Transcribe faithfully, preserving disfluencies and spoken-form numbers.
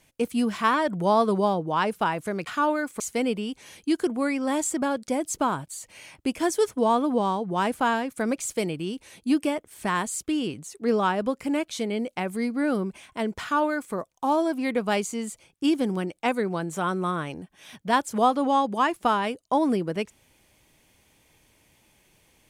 If you had wall-to-wall Wi-Fi from Power for Xfinity, you could worry less about dead spots. Because with wall-to-wall Wi-Fi from Xfinity, you get fast speeds, reliable connection in every room, and power for all of your devices, even when everyone's online. That's wall-to-wall Wi-Fi only with Xfinity.